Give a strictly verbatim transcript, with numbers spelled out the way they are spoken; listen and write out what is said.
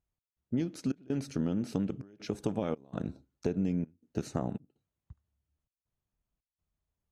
Mutes little instruments on the bridge of the wire line, deadening the sound.